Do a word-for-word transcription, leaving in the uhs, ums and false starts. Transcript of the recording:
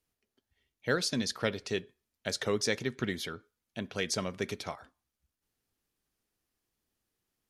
Harrison is credited as co-executive producer and played some of the guitar.